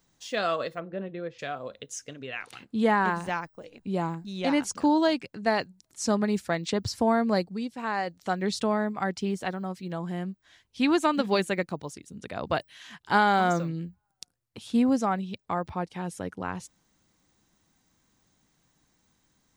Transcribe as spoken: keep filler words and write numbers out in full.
show, if I'm gonna do a show, it's gonna be that one. Yeah, exactly. Yeah, yeah. And it's cool, like that. So many friendships form. Like we've had Thunderstorm Artis. I don't know if you know him. He was on The Voice like a couple seasons ago, but um, awesome. He was on he- our podcast like last.